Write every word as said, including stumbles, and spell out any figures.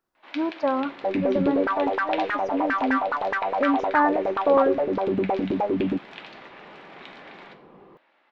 Utah is a manufacturing facility in Spanish Fork.